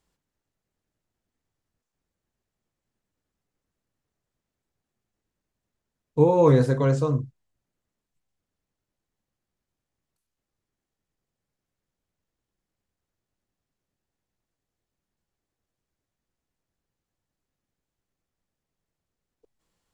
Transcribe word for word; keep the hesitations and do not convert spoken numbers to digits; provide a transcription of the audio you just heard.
Oh, ya sé cuáles son.